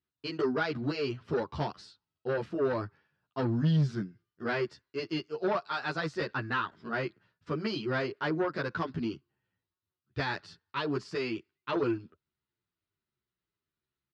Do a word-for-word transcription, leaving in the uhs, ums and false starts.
in the right way for a cause or for a reason, right? It, it, or, as I said, a noun, right? For me, right, I work at a company that I would say I will